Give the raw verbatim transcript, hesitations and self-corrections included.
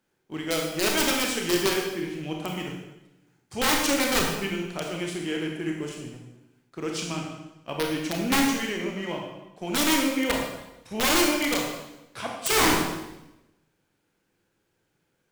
우리가 예배당에서 예배를 드리지 못합니다. 부활절에도 우리는 가정에서 예배 드릴 것입니다. 그렇지만 아버지 종려주일의 의미와 고난의 의미와 부활의 의미가 갑자기